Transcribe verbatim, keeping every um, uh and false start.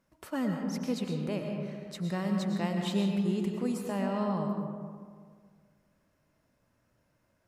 터프한 스케줄인데 중간중간 지엠피 듣고 있어요.